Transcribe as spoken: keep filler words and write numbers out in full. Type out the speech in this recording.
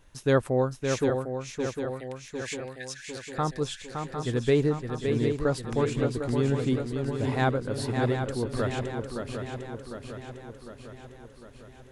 Therefore, therefore, therefore, accomplished, it abated in the oppressed portion of the community the habit of submitting to oppression.